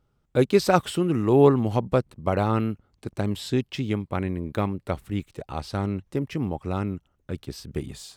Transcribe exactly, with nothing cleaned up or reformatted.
أکِس اکھ سُنٛد لول محبت بڑان تہٕ تَمہِ سۭتۍ چھِ یِم پَنٕنۍ غم تفریق تہِ آسان تِم چھِ مۄکلان أکِس بیٚیِس۔